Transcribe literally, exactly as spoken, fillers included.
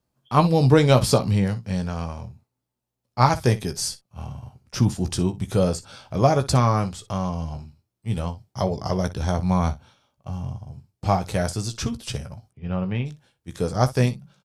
I'm going to bring up something here, and um, I think it's uh, truthful too, because a lot of times, um, you know, I will, I like to have my um, podcast as a truth channel. You know what I mean? Because I think